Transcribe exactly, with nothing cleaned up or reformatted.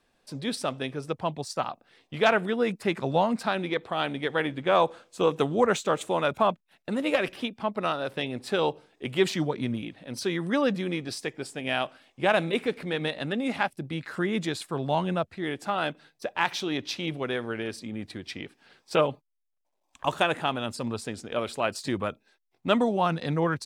and do something because the pump will stop. You got to really take a long time to get primed, to get ready to go so that the water starts flowing out of the pump. And then you got to keep pumping on that thing until it gives you what you need. And so you really do need to stick this thing out. You got to make a commitment, and then you have to be courageous for a long enough period of time to actually achieve whatever it is that you need to achieve. So I'll kind of comment on some of those things in the other slides too. But number one, in order